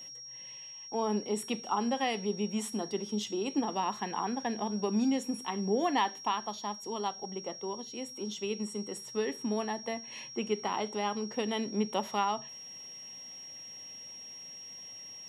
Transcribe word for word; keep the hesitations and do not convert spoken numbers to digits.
Und es gibt andere, wie wir wissen, natürlich in Schweden, aber auch an anderen Orten, wo mindestens ein Monat Vaterschaftsurlaub obligatorisch ist. In Schweden sind es zwölf Monate, die geteilt werden können mit der Frau.